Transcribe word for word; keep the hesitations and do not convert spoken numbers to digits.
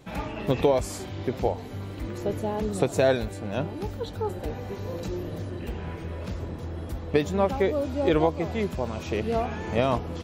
Nu tuos, tipo, socialinius, socialinius ne? Nu, kažkas taip. Bet žinok, ir Vokietijai panašiai. Jo. Jo.